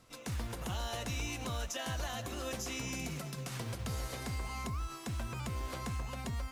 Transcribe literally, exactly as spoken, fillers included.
भारी मजा लागुची।